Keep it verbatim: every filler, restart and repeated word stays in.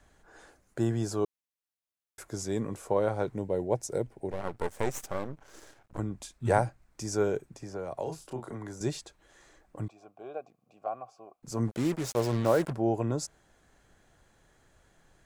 Baby so gesehen und vorher halt nur bei WhatsApp oder halt bei FaceTime. Und mhm. ja, diese, dieser Ausdruck im Gesicht und diese Bilder, die, die waren noch so, so ein Baby, es war so ein Neugeborenes.